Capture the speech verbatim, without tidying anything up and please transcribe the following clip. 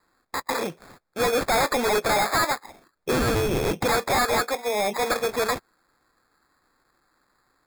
Sí, y ahí estaba como yo trabajaba, y creo que había como conversaciones